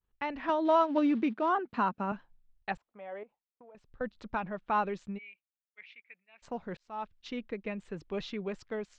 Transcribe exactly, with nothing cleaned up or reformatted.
"And how long will you be gone, papa?" asked Mary, who was perched upon her father's knee, where she could nestle her soft cheek against his bushy whiskers.